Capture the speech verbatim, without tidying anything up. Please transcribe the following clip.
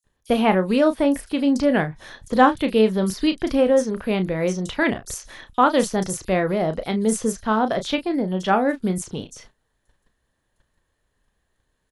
They had a real Thanksgiving dinner. The doctor gave them sweet potatoes and cranberries and turnips. Father sent a spare rib, and Missus Cobb a chicken and a jar of mincemeat.